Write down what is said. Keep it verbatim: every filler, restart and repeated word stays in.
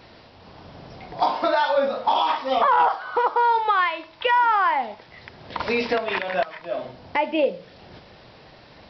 Oh, that was awesome! Oh my god! Please tell me you got that on film. I did.